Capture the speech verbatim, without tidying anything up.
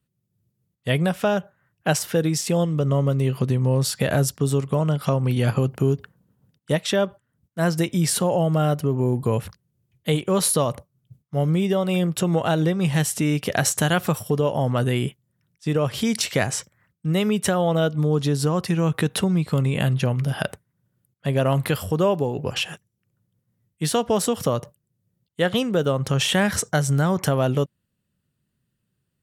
یک نفر از فریسیان به نام نیقودیموس که از بزرگان قوم یهود بود، یک شب نزد عیسی آمد و به او گفت: ای استاد، ما می دانیم تو معلمی هستی که از طرف خدا آمده ای، زیرا هیچ کس نمی تواند معجزاتی را که تو می کنی انجام دهد مگر آنکه خدا با او باشد. عیسی پاسخ داد: یقین بدان تا شخص از نو تولد